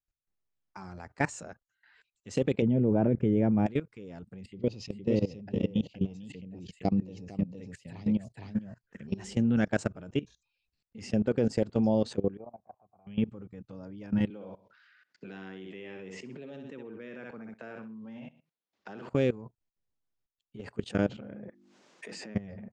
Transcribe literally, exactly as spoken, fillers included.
a la casa. Ese pequeño lugar al que llega Mario, que al principio se siente alienígena, se siente distante, se siente extraño, termina siendo una casa para ti. Y siento que en cierto modo se volvió una casa para mí porque todavía anhelo la idea de simplemente volver a conectarme al juego y escuchar eh, ese,